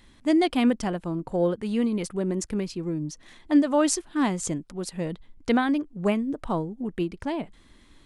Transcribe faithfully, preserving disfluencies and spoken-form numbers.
Then there came a telephone call at the Unionist Women's Committee rooms, and the voice of Hyacinth was heard, demanding when the poll would be declared.